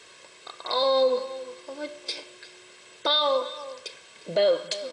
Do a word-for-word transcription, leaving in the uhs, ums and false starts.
Oh, what? Boat. Boat.